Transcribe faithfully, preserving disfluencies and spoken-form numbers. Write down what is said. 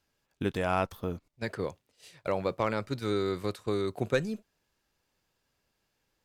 le théâtre. D'accord. Alors on va parler un peu de votre compagnie.